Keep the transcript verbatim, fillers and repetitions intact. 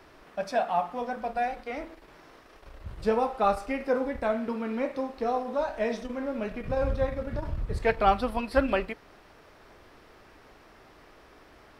अच्छा, आपको अगर पता है कि जब आप कास्केड करोगे टाइम डोमेन में तो क्या होगा, एज डोमेन में मल्टीप्लाई हो जाएगा बेटा, इसका ट्रांसफर फंक्शन मल्टी